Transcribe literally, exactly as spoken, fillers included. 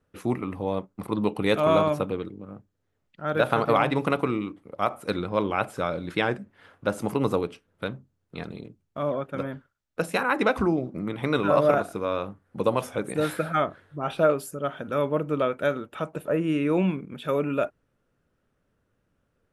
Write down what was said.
الفول اللي هو المفروض البقوليات كلها اه، بتسبب ال... ده عارفها فاهم. دي، عادي اه. ممكن اكل عدس اللي هو العدس اللي فيه عادي، بس المفروض ما ازودش، فاهم يعني. اه. اه ده تمام. بس يعني عادي باكله من حين للاخر، هو بس ب... بدمر صحتي بس يعني. ده الصراحة بعشقه الصراحة، اللي هو برضه لو اتقال اتحط في أي يوم مش هقوله لأ.